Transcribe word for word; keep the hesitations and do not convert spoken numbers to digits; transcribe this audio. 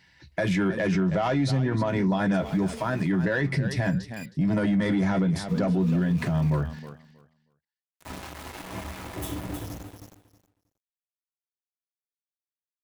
As your as your values and your money line up, you'll find that you're very content, even though you maybe haven't doubled your income or